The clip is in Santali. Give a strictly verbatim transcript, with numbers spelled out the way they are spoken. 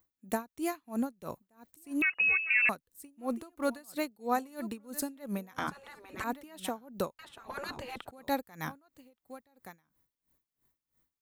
ᱫᱟᱛᱤᱭᱟ ᱦᱚᱱᱚᱛ ᱫᱚ ᱢᱚᱫᱽᱫᱷᱚ ᱯᱨᱚᱫᱮᱥ ᱨᱮ ᱜᱳᱣᱟᱞᱤᱭᱚᱨ ᱰᱤᱵᱷᱤᱡᱚᱱ ᱨᱮ ᱢᱮᱱᱟᱜᱼᱟ᱾ ᱫᱟᱛᱤᱭᱟ ᱥᱚᱦᱚᱨ ᱫᱚ ᱦᱚᱱᱚᱛ ᱦᱮᱰᱠᱩᱣᱟᱴᱚᱨ ᱠᱟᱱᱟ᱾